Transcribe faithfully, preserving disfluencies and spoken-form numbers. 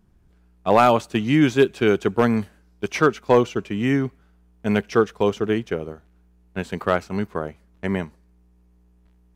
Allow us to use it to, to bring the church closer to you and the church closer to each other. And it's in Christ's name we pray. Amen.